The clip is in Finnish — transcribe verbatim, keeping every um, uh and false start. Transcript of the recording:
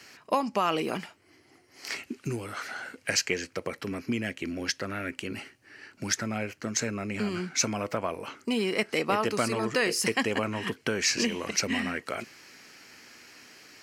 on paljon. Nuo äskeiset tapahtumat minäkin muistan ainakin. Muistan Ayrton Sennan ihan mm. samalla tavalla. Niin, ettei vaan oltu silloin ollut, töissä. Ettei vaan oltu töissä silloin samaan aikaan.